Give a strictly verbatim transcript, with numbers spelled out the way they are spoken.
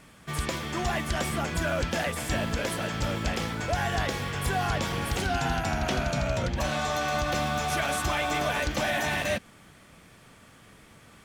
The waves are subdued, these shivers and moving anytime soon. Just wait me when we're headed.